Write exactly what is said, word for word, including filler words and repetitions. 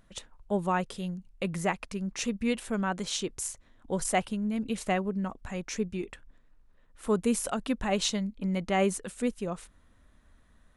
or Viking exacting tribute from other ships or sacking them if they would not pay tribute. For this occupation in the days of Frithjof,